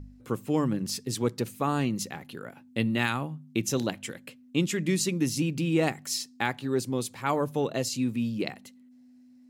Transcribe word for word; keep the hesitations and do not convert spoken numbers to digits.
Performance is what defines Acura, and now it's electric. Introducing the Z D X, Acura's most powerful S U V yet.